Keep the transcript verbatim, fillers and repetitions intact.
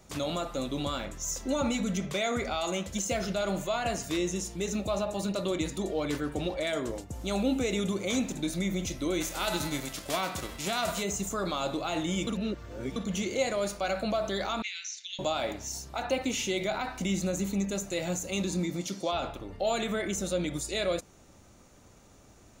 não matando mais. Um amigo de Barry Allen que se ajudaram várias vezes, mesmo com as aposentadorias do Oliver como Arrow. Em algum período entre dois mil e vinte e dois a dois mil e vinte e quatro, já havia se formado a Liga, um grupo de heróis para combater ameaças globais. Até que chega a crise nas Infinitas Terras em dois mil e vinte e quatro. Oliver e seus amigos heróis